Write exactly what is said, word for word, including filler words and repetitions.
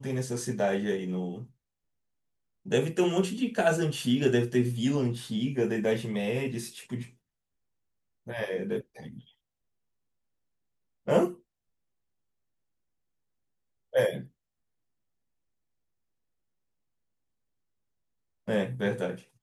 tem nessa cidade aí no. Deve ter um monte de casa antiga, deve ter vila antiga, da Idade Média, esse tipo de. É, deve ter. Hã? É, é, verdade.